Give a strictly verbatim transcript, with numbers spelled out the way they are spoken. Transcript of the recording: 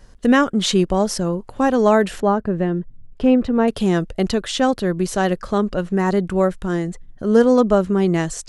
The mountain sheep also, quite a large flock of them, came to my camp and took shelter beside a clump of matted dwarf pines a little above my nest.